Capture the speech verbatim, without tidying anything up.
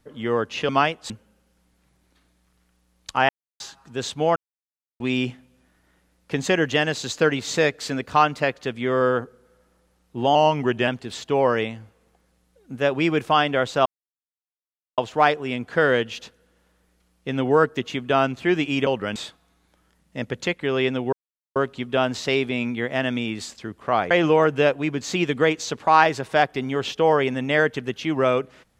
your Chilmites. I ask this morning, we consider Genesis thirty-six in the context of your long redemptive story, that we would find ourselves rightly encouraged in the work that you've done through the Edom children, and particularly in the work you've done saving your enemies through Christ. I pray, Lord, that we would see the great surprise effect in your story, in the narrative that you wrote,